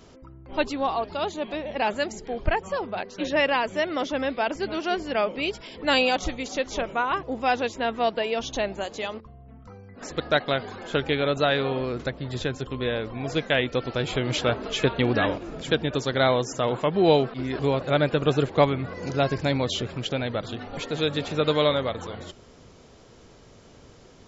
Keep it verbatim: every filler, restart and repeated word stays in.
Chodziło o to, żeby razem współpracować i że razem możemy bardzo dużo zrobić, no i oczywiście trzeba uważać na wodę i oszczędzać ją. W spektaklach wszelkiego rodzaju takich dziecięcych lubię muzykę i to tutaj się, myślę, świetnie udało. Świetnie to zagrało z całą fabułą i było elementem rozrywkowym dla tych najmłodszych, myślę, najbardziej. Myślę, że dzieci zadowolone bardzo.